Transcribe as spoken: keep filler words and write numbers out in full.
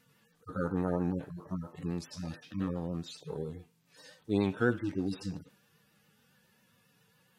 regarding our network marketing slash M L M story. We encourage you to listen